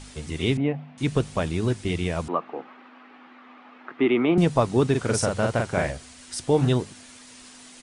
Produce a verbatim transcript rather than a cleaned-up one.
деревья и подпалило перья облаков. К перемене погоды красота такая, вспомнил